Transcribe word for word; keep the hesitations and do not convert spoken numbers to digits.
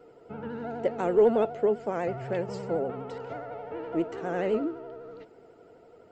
The aroma profile transformed with time.